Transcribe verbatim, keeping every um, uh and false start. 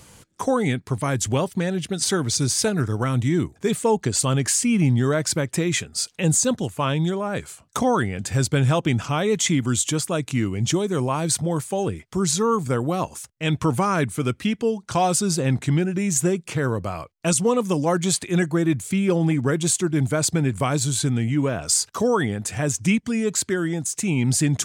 Corient provides wealth management services centered around you. They focus on exceeding your expectations and simplifying your life. Corient has been helping high achievers just like you enjoy their lives more fully, preserve their wealth, and provide for the people, causes, and communities they care about. As one of the largest integrated fee-only registered investment advisors in the U S, Corient has deeply experienced teams in